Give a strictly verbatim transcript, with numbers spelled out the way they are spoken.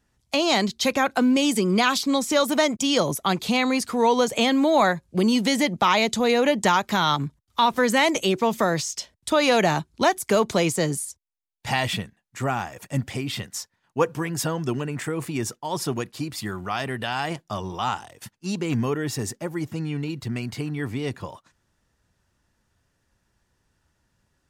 And check out amazing national sales event deals on Camrys, Corollas, and more when you visit buy a toyota dot com. Offers end April first. Toyota, let's go places. Passion, drive, and patience. What brings home the winning trophy is also what keeps your ride or die alive. eBay Motors has everything you need to maintain your vehicle.